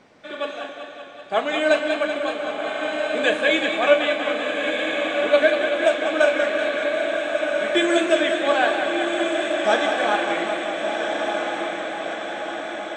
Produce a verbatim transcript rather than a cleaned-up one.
தமிழீழத்தில் மட்டுமல்ல இந்த செய்தி பரவிய உலகெங்குள்ள தமிழர்கள் இடி விழுந்ததை போல தவிக்கிறார்கள்.